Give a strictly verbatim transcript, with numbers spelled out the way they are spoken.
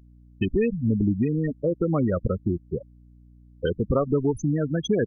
Теперь наблюдение – это моя профессия. Это, правда, вовсе не означает,